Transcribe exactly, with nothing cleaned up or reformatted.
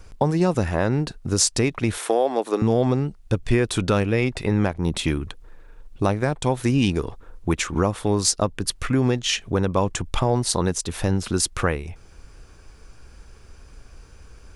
On the other hand, the stately form of the Norman appeared to dilate in magnitude, like that of the eagle, which ruffles up its plumage when about to pounce on its defenseless prey.